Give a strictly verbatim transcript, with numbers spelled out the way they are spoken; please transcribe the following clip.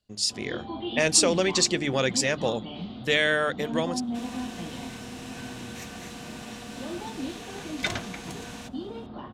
sphere. And so let me just give you one example. There in Romans